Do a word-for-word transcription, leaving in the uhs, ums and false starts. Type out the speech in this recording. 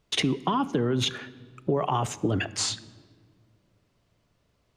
to authors were off limits.